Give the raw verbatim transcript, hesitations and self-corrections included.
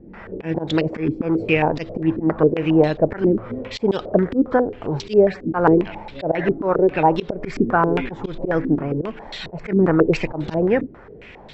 no només de llicència d'activitat o de dia que parlem, sinó en tots els dies de l'any que vagi a córrer, que vagi a participar, que surti al carrer, no? Estem amb aquesta campanya